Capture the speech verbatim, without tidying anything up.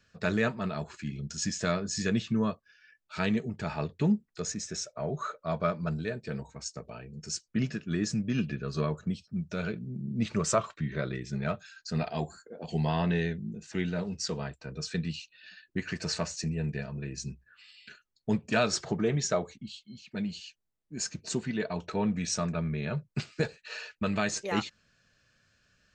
Da lernt man auch viel. Und das ist ja, es ist ja nicht nur reine Unterhaltung, das ist es auch, aber man lernt ja noch was dabei. Und das bildet, Lesen bildet, also auch nicht, nicht nur Sachbücher lesen, ja, sondern auch Romane, Thriller und so weiter. Das finde ich wirklich das Faszinierende am Lesen. Und ja, das Problem ist auch, ich, ich meine, ich, es gibt so viele Autoren wie Sand am Meer. Man weiß ja. echt,